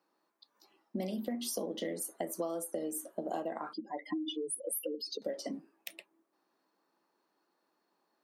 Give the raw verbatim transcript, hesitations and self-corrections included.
Many French soldiers, as well as those of other occupied countries, escaped to Britain.